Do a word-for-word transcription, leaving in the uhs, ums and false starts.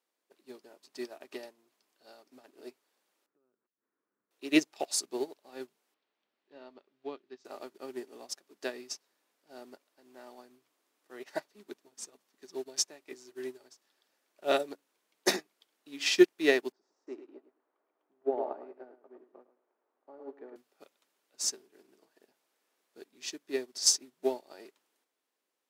you're going to have to do that again uh, manually. It is possible. I um, worked this out only in the last couple of days, um, and now I'm very happy with myself because all my staircases are really nice. Um, you should be able to see why. Uh, I mean, if I, I will go and put a cylinder in the middle here, but you should be able to see why